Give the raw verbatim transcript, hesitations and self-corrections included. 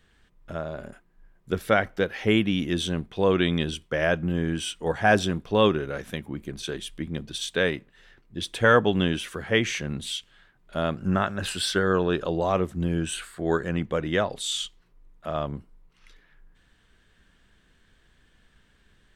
uh, the fact that Haiti is imploding is bad news, or has imploded, I think we can say, speaking of the state, is terrible news for Haitians, um, not necessarily a lot of news for anybody else. Um,